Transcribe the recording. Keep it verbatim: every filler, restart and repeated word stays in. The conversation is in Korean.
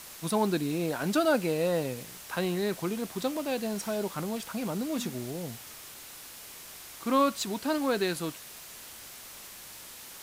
구성원들이 안전하게 다닐 권리를 보장받아야 되는 사회로 가는 것이 당연히 맞는 것이고, 그렇지 못하는 거에 대해서